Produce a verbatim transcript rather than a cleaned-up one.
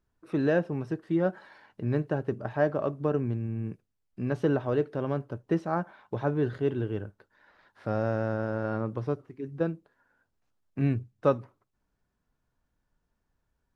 في الله ثم ثق فيها، ان انت هتبقى حاجة اكبر من الناس اللي حواليك طالما انت بتسعى وحابب الخير لغيرك. فانا اتبسطت جدا. امم اتفضل.